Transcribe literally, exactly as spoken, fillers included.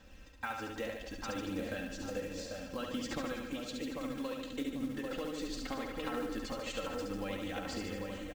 as adept at taking offence as this. Like he's kind of, he's, he's kind of like it, the closest kind of character touchstone to the way he acts here.